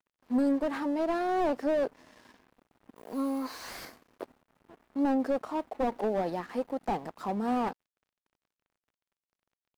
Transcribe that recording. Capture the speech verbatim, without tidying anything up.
มึงกูทำไม่ได้คือมึงคือครอบครัวกูอยากให้กูแต่งกับเขามาก